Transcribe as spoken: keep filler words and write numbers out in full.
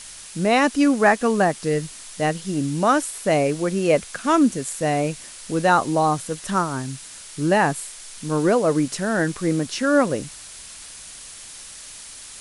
Matthew recollected that he must say what he had come to say without loss of time, lest Marilla return prematurely.